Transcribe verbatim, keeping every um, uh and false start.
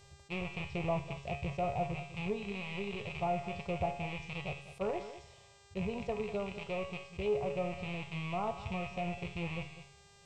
anything too long for this episode, I would really, really advise you to go back and listen to that first. The things that we're going to go to today are going to make much more sense if you listen